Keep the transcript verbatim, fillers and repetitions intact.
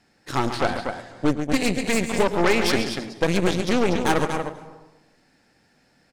contract with big, big corporations that he was doing out of a